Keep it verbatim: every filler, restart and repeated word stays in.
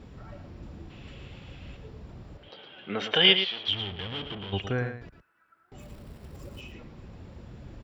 Настоящий. Давай поболтаем.